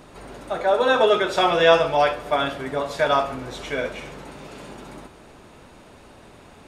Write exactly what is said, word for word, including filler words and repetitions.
Okay, we'll have a look at some of the other microphones we've got set up in this church.